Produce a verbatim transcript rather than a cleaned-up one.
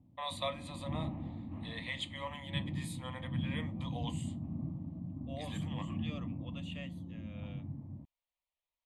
Sardıysa sana e, H B O'nun yine bir dizisini önerebilirim. The Oz. Oz, Oz biliyorum. O da şey... E...